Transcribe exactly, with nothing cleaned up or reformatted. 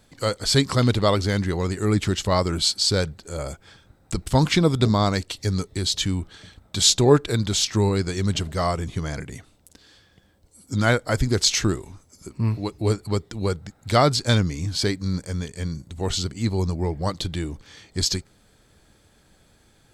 Uh, Saint Clement of Alexandria, one of the early church fathers, said uh, the function of the demonic in the, is to distort and destroy the image of God in humanity. And I, I think that's true. Mm. What, what what what God's enemy, Satan, and the, and the forces of evil in the world want to do is to